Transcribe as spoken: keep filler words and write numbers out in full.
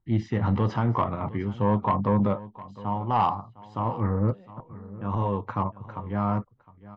一些很多餐馆啊，比如说广东的烧腊、烧鹅，然后烤烤鸭